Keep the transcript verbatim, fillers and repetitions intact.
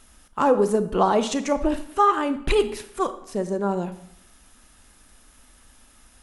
I was obliged to drop a fine pig's foot, says another.